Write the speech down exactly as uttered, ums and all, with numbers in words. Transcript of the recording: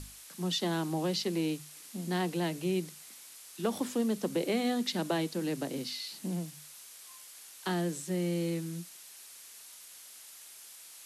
כמו שהמורה שלי נהג להגיד, לא חופרים את הבאר כשהבית עולה באש. אז